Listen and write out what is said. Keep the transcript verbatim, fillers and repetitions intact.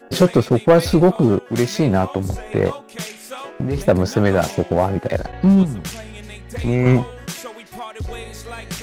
ちょっとそこはすごく嬉しいなと思って、できた娘だそこはみたいな。うん。ね。